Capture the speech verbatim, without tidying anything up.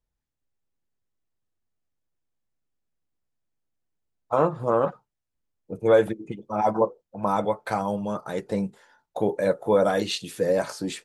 Aham. Você vai ver que tem uma água, uma água calma, aí tem co- é, corais diversos,